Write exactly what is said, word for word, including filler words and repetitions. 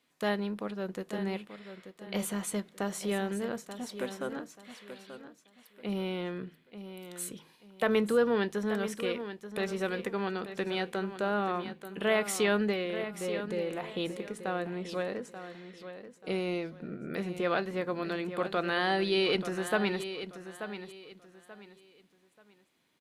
tan importante tener esa aceptación de las otras personas. Eh, sí. También tuve momentos en los que, precisamente como no tenía tanta reacción de, de, de la gente que estaba en mis redes, eh, me sentía mal, decía como no le importó a nadie, entonces también es...